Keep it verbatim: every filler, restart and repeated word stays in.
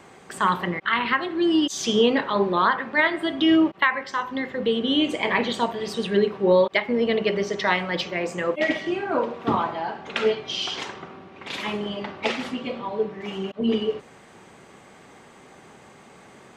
softener. I haven't really seen a lot of brands that do fabric softener for babies, and I just thought that this was really cool. Definitely gonna give this a try and let you guys know. Their hero product, which, I mean, I think we can all agree, we